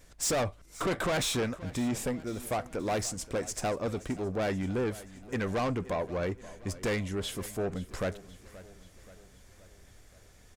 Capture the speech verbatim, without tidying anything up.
So, quick question. Do you think that the fact that license plates tell other people where you live in a roundabout way is dangerous for forming pred...